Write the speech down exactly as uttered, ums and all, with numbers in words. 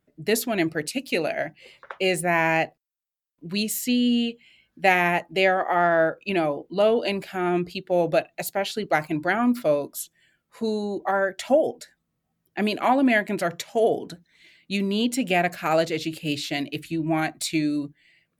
this one in particular is that we see that there are, you know, low income people, but especially Black and brown folks who are told, I mean, all Americans are told you need to get a college education if you want to